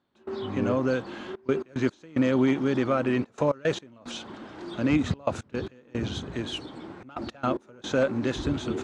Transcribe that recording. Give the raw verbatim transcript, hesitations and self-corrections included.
You know, the, we, as you've seen here, we, we're divided into four racing lofts, and each loft is, is mapped out for a certain distance and